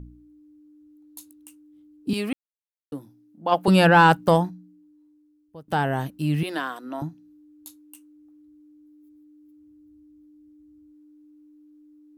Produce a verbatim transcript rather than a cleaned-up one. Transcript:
iri na otu gbakwunyere atọ pụtara iri na anọ.